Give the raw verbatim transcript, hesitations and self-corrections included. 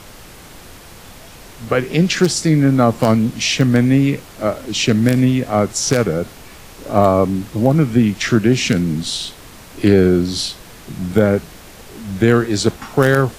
But interesting enough, on Shemini, uh, Shemini Atzeret, um, one of the traditions is that there is a prayer